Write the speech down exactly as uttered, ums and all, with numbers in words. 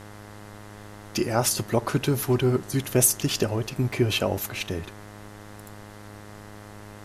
Die erste Blockhütte wurde südwestlich der heutigen Kirche aufgestellt.